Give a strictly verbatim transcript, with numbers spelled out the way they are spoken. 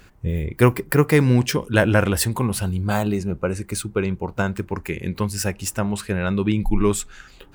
Eh, creo que, creo que hay mucho. La, la relación con los animales me parece que es súper importante porque entonces aquí estamos generando vínculos